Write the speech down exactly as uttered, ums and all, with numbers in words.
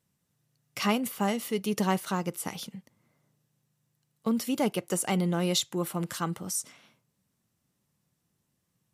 Kein Fall für die drei Fragezeichen. Und wieder gibt es eine neue Spur vom Krampus.